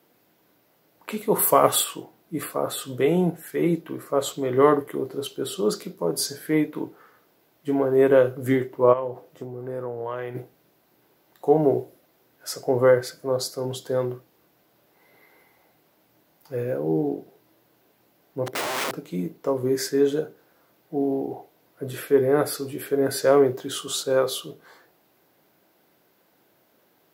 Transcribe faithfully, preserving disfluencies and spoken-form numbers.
O que, que eu faço? E faço bem feito, e faço melhor do que outras pessoas, que pode ser feito de maneira virtual, de maneira online, como essa conversa que nós estamos tendo. É o, uma pergunta que talvez seja o, a diferença, o diferencial entre sucesso